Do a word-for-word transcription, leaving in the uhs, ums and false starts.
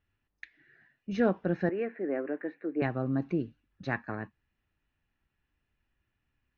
Jo preferia fer veure que estudiava al matí, ja que la